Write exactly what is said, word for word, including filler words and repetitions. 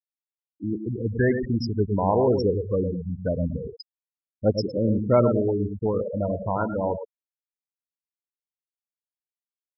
a big piece of this model is that it plays in seven days. That's an incredibly short amount of time. I'll